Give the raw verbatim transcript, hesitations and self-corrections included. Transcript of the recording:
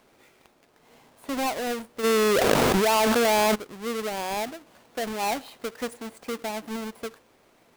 So that was the Yagrab Rulab from Lush for Christmas two thousand sixteen.